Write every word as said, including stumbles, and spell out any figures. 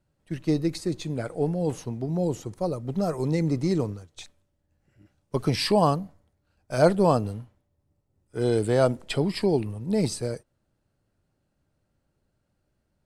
Türkiye'deki seçimler o mu olsun, bu mu olsun falan, bunlar önemli değil onlar için. Bakın şu an Erdoğan'ın veya Çavuşoğlu'nun neyse